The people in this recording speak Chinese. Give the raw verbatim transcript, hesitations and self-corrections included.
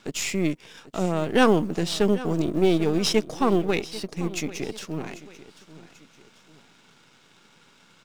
去呃让我们的生活里面有一些况味是可以咀嚼出来。